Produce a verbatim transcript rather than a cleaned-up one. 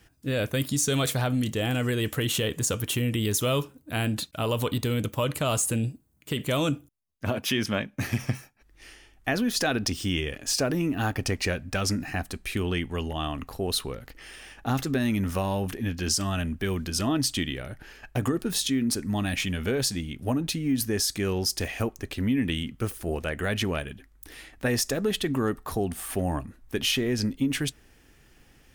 Yeah, thank you so much for having me, Dan. I really appreciate this opportunity as well. And I love what you're doing with the podcast, and keep going. Oh, cheers, mate. As we've started to hear, studying architecture doesn't have to purely rely on coursework. After being involved in a design and build design studio, a group of students at Monash University wanted to use their skills to help the community before they graduated. They established a group called Forum that shares an interest